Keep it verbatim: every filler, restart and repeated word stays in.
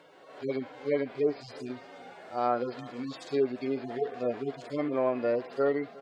having, having places to. Uh, there's information here. We can use the, the vehicle terminal on the X thirty.